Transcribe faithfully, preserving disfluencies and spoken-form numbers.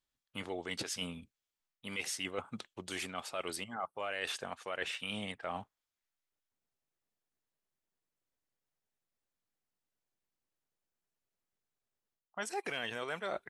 envolvente, assim, imersiva do, do dinossaurozinho. A floresta, uma florestinha e tal. Mas é grande, né? Eu lembro